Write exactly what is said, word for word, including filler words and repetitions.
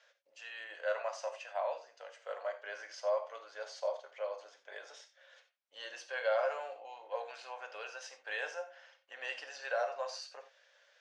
de... Era uma soft house, então tipo, era uma empresa que só produzia software para outras empresas. E eles pegaram o, alguns desenvolvedores dessa empresa e meio que eles viraram nossos